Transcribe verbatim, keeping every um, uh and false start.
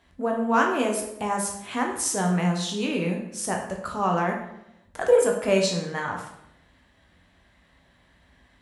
When one is as handsome as you, said the caller, that is occasion enough.